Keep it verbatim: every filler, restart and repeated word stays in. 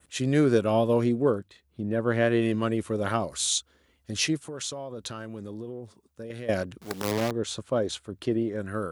She knew that although he worked, he never had any money for the house, and she foresaw the time when the little they had would no longer suffice for Kitty and her.